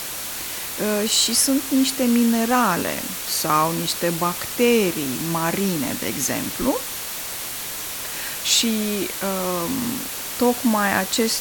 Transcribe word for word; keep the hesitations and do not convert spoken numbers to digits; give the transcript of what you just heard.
Și sunt niște minerale sau niște bacterii marine, de exemplu, și tocmai acest